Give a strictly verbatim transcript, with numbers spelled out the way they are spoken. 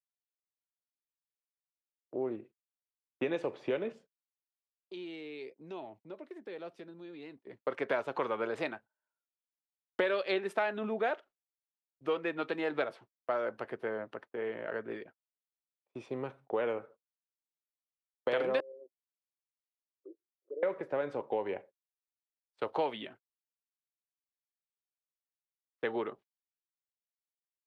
Uy, ¿tienes opciones? Y no, no porque si te doy la opción es muy evidente, porque te vas a acordar de la escena. Pero él estaba en un lugar donde no tenía el brazo, para, para que te, para que te hagas la idea. Sí, sí me acuerdo. Pero creo que estaba en Sokovia. Sokovia. Seguro.